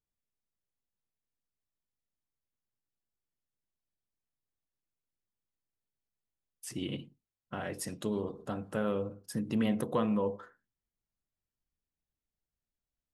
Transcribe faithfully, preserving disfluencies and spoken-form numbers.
Sí, ay, siento tanto sentimiento cuando